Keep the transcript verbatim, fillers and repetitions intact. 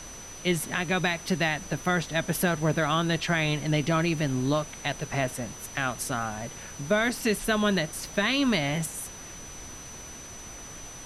is I go back to that, the first episode where they're on the train and they don't even look at the peasants outside, versus someone that's famous